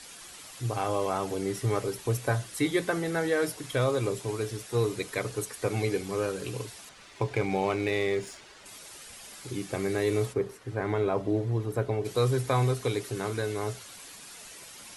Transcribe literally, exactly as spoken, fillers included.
Va, va, va, buenísima respuesta. Sí, yo también había escuchado de los sobres estos de cartas que están muy de moda, de los Pokémones, y también hay unos juguetes que se llaman la Bubus, o sea, como que todas estas ondas coleccionables, ¿no?